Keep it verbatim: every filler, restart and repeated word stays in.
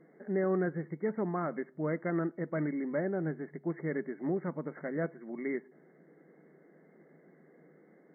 νεοναζιστικές ομάδες που έκαναν επανειλημμένα ναζιστικούς χαιρετισμούς από τα σκαλιά της Βουλής.